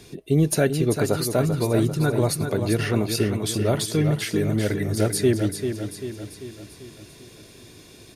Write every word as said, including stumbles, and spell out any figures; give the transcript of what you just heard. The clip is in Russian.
Инициатива Казахстана была единогласно поддержана всеми государствами, членами Организации Объединенных Наций.